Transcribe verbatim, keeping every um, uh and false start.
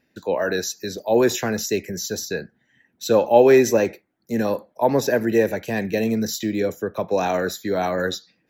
musical artist is always trying to stay consistent. So always like, you know, almost every day if I can, getting in the studio for a couple hours, few hours,